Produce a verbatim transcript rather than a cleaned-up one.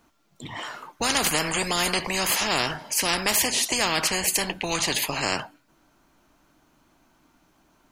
One of them reminded me of her, so I messaged the artist and bought it for her.